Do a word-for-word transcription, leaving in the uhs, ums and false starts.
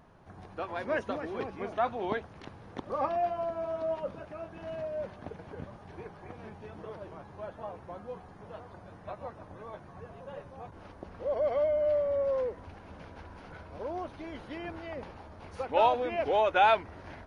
Давай, мы с тобой, мы с тобой. Русский зимний. С Новым годом!